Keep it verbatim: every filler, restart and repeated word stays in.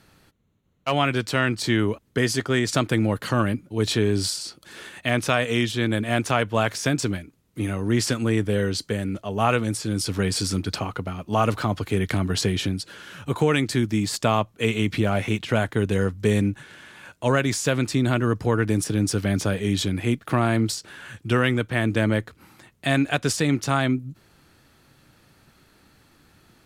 I wanted to turn to basically something more current, which is anti-Asian and anti-Black sentiment. You know, recently there's been a lot of incidents of racism to talk about, a lot of complicated conversations. According to the Stop A A P I Hate Tracker, there have been already seventeen hundred reported incidents of anti-Asian hate crimes during the pandemic. And at the same time,